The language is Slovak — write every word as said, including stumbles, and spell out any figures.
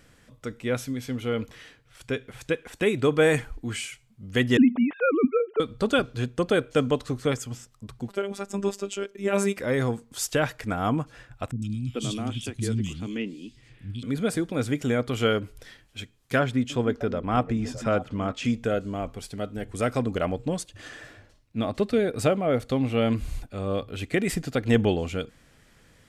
Tak ja si myslím, že v, te, v, te, v tej dobe už vedeli. Toto je, toto je ten bod, ku, chcem, ku ktorému sa chcem dostať, že jazyk a jeho vzťah k nám a teda náš vzťah k jazyku sa mení. My sme si úplne zvykli na to, že, že každý človek teda má písať, má čítať, má proste mať nejakú základnú gramotnosť. No a toto je zaujímavé v tom, že, že kedysi to tak nebolo, že